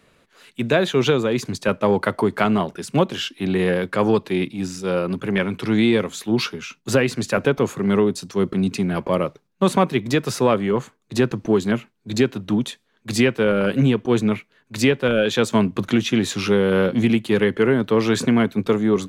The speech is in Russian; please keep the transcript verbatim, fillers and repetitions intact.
И дальше уже в зависимости от того, какой канал ты смотришь или кого ты из, например, интервьюеров слушаешь, в зависимости от этого формируется твой понятийный аппарат. Ну, смотри, где-то Соловьев, где-то Познер, где-то Дудь, где-то не Познер, где-то сейчас вон подключились уже великие рэперы, тоже снимают интервью,